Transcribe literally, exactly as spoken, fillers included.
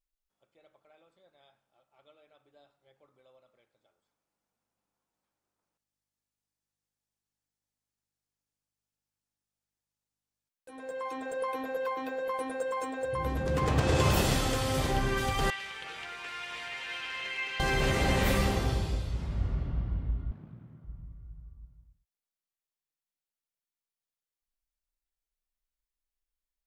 અત્યારે પકડાયેલો છે અને આગળ એના બીજા રેકોર્ડ મેળવવાના પ્રયત્ન ચાલુ છે.